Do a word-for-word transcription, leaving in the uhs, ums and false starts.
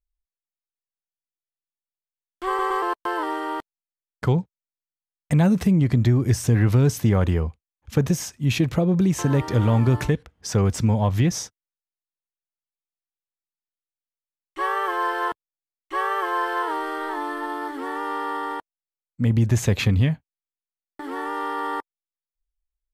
Cool. Another thing you can do is to reverse the audio. For this, you should probably select a longer clip so it's more obvious. Maybe this section here.